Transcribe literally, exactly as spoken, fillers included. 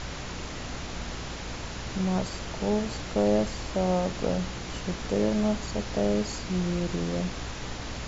московская сага четырнадцатая серия